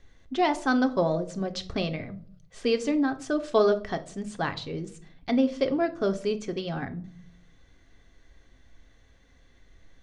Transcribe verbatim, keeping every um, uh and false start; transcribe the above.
Dress, on the whole, is much plainer. Sleeves are not so full of cuts and slashes, and they fit more closely to the arm.